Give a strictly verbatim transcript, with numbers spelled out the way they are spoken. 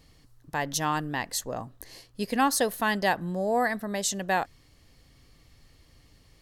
by John Maxwell. You can also find out more information about